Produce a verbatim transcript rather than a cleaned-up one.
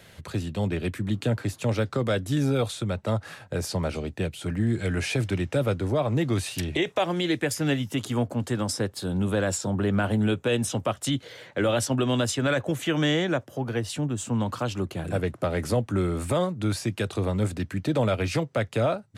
Le président des Républicains, Christian Jacob, à dix heures ce matin. Sans majorité absolue, le chef de l'État va devoir négocier. Et parmi les personnalités qui vont compter dans cette nouvelle assemblée, Marine Le Pen, son parti, le Rassemblement national, a confirmé la progression de son ancrage local. Avec par exemple vingt de ses quatre-vingt-neuf députés dans la région PACA.